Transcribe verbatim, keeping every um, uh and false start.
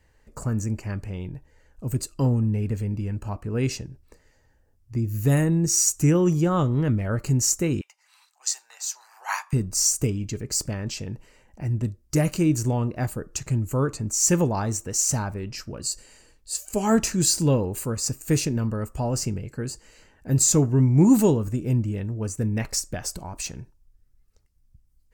cleansing campaign of its own native Indian population. The then still young American state was in this rapid stage of expansion, and the decades-long effort to convert and civilize the savage was far too slow for a sufficient number of policymakers, and so removal of the Indian was the next best option.